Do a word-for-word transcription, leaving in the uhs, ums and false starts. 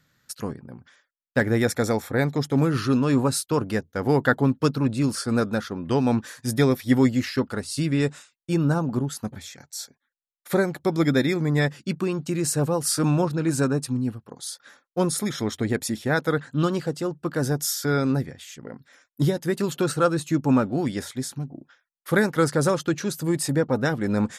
стройным. Тогда я сказал Фрэнку, что мы с женой в восторге от того, как он потрудился над нашим домом, сделав его еще красивее, и нам грустно прощаться. Фрэнк поблагодарил меня и поинтересовался, можно ли задать мне вопрос. Он слышал, что я психиатр, но не хотел показаться навязчивым. Я ответил, что с радостью помогу, если смогу. Фрэнк рассказал, что чувствует себя подавленным